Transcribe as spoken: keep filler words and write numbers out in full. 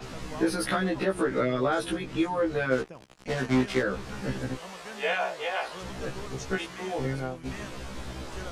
This is kind of different. Uh, last week you were in the interview chair. Yeah, yeah. It's pretty cool, you know.